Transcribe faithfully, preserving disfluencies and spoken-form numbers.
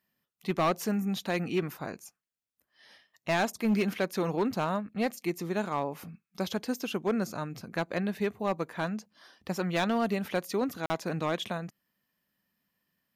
Die Bauzinsen steigen ebenfalls. Erst ging die Inflation runter, jetzt geht sie wieder rauf. Das Statistische Bundesamt gab Ende Februar bekannt, dass im Januar die Inflationsrate in Deutschland